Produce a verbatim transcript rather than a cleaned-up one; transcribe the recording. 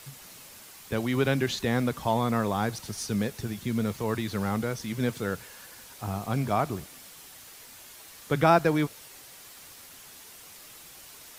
that we would understand the call on our lives to submit to the human authorities around us, even if they're uh, ungodly. But God, that we